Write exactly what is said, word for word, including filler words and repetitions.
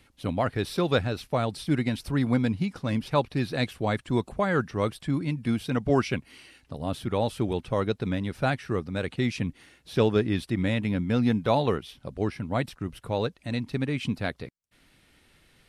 So Marques Silva has filed suit against three women he claims helped his ex-wife to acquire drugs to induce an abortion. The lawsuit also will target the manufacturer of the medication. Silva is demanding a million dollars. Abortion rights groups call it an intimidation tactic.